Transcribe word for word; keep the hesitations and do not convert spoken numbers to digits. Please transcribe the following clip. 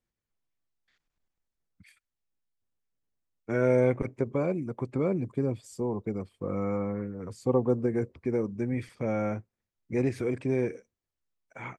آه كنت بقلب كنت بقلب كده في الصور وكده، فالصورة بجد جت كده قدامي، فجالي سؤال كده.